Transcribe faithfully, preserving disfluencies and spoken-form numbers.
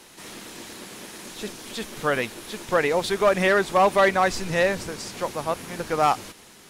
Just, just pretty, just pretty. Also got in here as well, very nice in here. So let's drop the H U D. Let me look at that.